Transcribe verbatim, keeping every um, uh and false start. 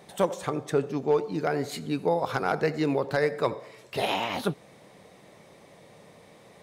계속 상처 주고 이간시키고 하나 되지 못하게끔 계속